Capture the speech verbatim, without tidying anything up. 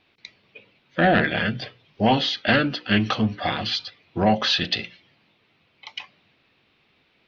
Fairyland was and encompassed Rock City.